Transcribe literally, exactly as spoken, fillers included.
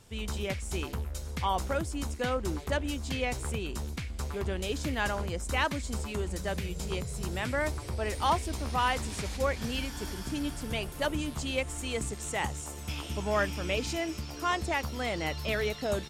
W G X C. All proceeds go to W G X C. Your donation not only establishes you as a W G X C member, but it also provides the support needed to continue to make W G X C a success. For more information, contact Lynn at area code